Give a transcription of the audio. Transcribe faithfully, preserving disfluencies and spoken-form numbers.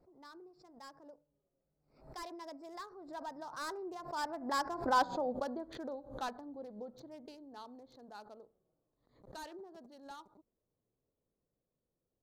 Nomination దాఖలు. కరీంనగర్ జిల్లా హుజరాబాద్ లో all India forward black of రాష్ట్ర ఉపాధ్యక్షుడు కటంగూరి బుచ్చిరెడ్డి నామినేషన్ దాఖలు. కరీంనగర్ జిల్లా